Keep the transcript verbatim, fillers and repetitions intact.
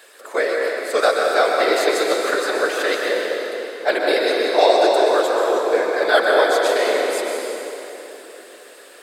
Quake, so that the foundations of the prison were shaken, and immediately all the doors were open and everyone's chained.